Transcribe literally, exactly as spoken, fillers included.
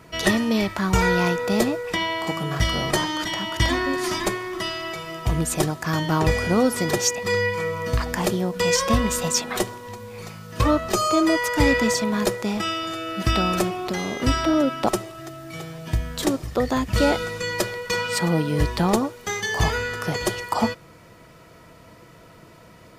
懸命パンを焼いてこぐまくんはクタクタです。お店の看板をクローズにして明かりを消して店じまい。とっても疲れてしまってうとうとうとうとちょっとだけそう言うとこっくりこっ